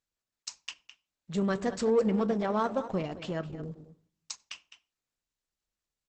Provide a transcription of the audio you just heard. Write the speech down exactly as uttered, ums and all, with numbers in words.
Jumatatu ni muthenya wa thoko ya Kiambu.